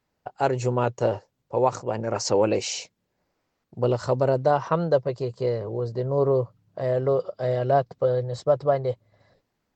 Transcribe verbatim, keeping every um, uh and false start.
ارجمعه ته په وخت باندې رسولی شي. بله خبره دا هم ده پکې کې اوس د نورو ایالاتو په نسبت باندې